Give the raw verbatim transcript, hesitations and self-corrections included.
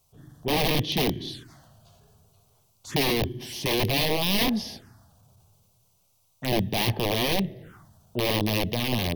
What are we going to choose? To save our lives and back away, or lay down our